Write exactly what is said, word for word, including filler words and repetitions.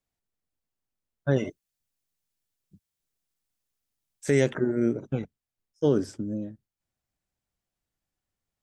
はい。制約、はい。そうですね。